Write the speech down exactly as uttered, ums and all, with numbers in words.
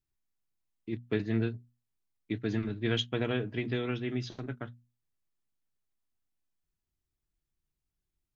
E depois ainda, e depois ainda tiveste de pagar a trinta euros de emissão da carta.